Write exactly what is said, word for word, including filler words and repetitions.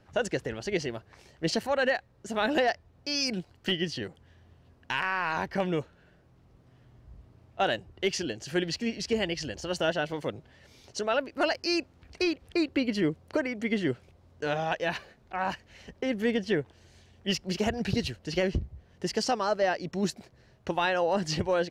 Sådan skal jeg stille mig, så kan I se mig. Hvis jeg får det der, så mangler jeg én Pikachu. Ah, kom nu. Sådan, excellent. Selvfølgelig, vi skal, vi skal have en excellent, så er der større chance for at få den. Så mangler vi mangler én, én, én Pikachu. Kun én Pikachu. Uh, ja, ah, én Pikachu. Vi skal, vi skal have den Pikachu, det skal vi. Det skal så meget være i bussen på vejen over til, hvor jeg skal